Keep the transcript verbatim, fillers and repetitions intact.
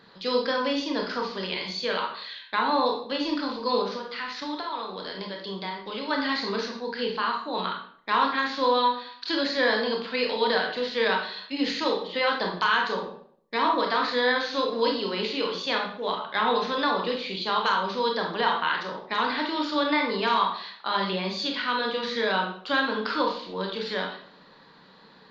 就跟微信的客服联系了，然后微信客服跟我说他收到了我的那个订单，我就问他什么时候可以发货嘛，然后他说这个是那个 pre-order， 就是预售，所以要等八周。然后我当时说我以为是有现货，然后我说那我就取消吧，我说我等不了八周。然后他就说那你要呃联系他们就是专门客服，就是